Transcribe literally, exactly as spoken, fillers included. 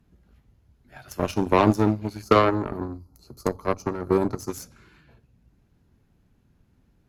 Ja, das war schon Wahnsinn, muss ich sagen. Ähm, ich habe es auch grad schon erwähnt, das ist